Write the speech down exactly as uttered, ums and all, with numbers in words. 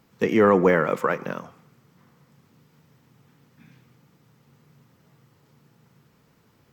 that you're aware of right now?